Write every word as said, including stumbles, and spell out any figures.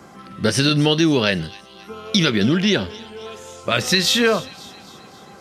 Bah c'est de demander au Rennes. Il va bien nous le dire. Bah c'est sûr.